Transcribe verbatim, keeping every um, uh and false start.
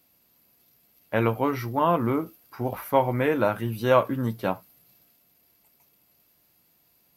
Elle rejoint le pour former la rivière Unica.